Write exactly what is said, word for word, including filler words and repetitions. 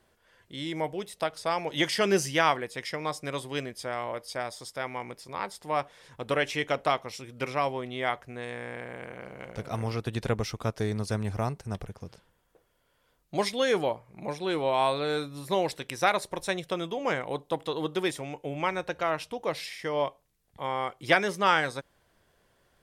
І, мабуть, так само, якщо не з'являться, якщо в нас не розвинеться ця система меценатства, до речі, яка також державою ніяк не... Так, а може тоді треба шукати іноземні гранти, наприклад? Можливо, можливо, але знову ж таки, зараз про це ніхто не думає. От, тобто, от дивись, у, у мене така штука, що е, я не знаю, за